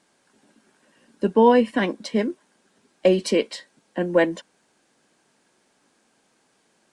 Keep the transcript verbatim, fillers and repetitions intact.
The boy thanked him, ate it, and went on.